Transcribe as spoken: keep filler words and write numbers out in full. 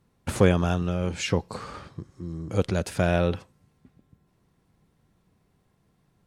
folyamán sok ötlet fel